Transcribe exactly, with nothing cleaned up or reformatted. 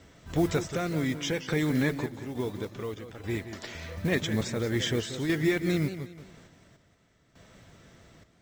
puta stanu i čekaju nekog drugog da prođe prvi. Nećemo sada više o sujevjernim.